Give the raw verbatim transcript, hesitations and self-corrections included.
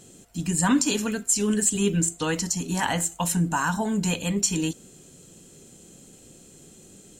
Die gesamte Evolution des Lebens deutete er als Offenbarung der Entelechie.